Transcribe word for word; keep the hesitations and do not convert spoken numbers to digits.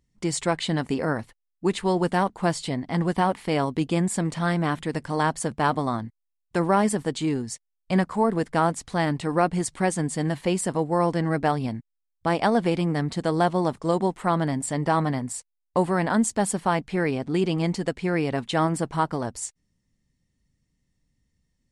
destruction of the earth, which will without question and without fail begin some time after the collapse of Babylon. The rise of the Jews, in accord with God's plan to rub His presence in the face of a world in rebellion, by elevating them to the level of global prominence and dominance, over an unspecified period leading into the period of John's apocalypse.